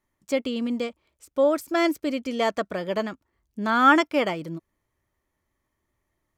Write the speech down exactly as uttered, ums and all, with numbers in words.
ടീമിൻറെ sportsman spirit ഇല്ലാത്ത പ്രകടനം നാണക്കേടായിരുന്നു.